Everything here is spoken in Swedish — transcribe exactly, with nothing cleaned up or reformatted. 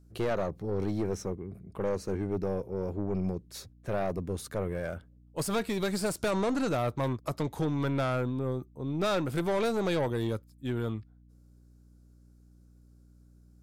markerar på och river så klöser huvud och horn mot träd och buskar och grejer. Och så verkar det verkar så spännande det där att, man, att de kommer närmare och närmare. För det vanliga när man jagar är ju att djuren